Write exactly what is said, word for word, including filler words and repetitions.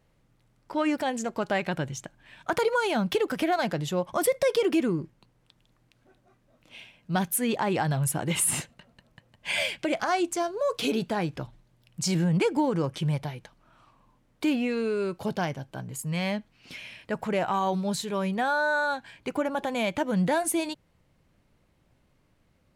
こういう感じの答え方でした。当たり前やん、蹴るか蹴らないかでしょ。あ、絶対蹴る蹴る。松井愛アナウンサーですやっぱり愛ちゃんも蹴りたいと、自分でゴールを決めたいとっていう答えだったんですね。でこれあ面白いな。でこれまたね、多分男性に